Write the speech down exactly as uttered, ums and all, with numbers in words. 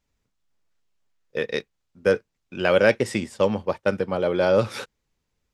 Eh, eh, de- la verdad que sí, somos bastante mal hablados.